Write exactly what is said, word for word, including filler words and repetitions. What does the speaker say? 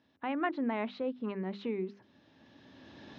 I imagine they are shaking in their shoes.